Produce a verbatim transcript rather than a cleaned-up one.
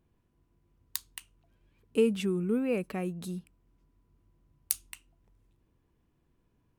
Ejò lórí ẹ̀ka igi.